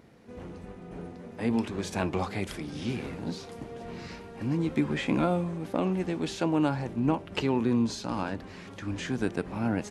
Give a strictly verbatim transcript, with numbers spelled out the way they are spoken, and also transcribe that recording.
Able to withstand blockade for years. And then you'd be wishing, oh, if only there was someone I had not killed inside to ensure that the pirates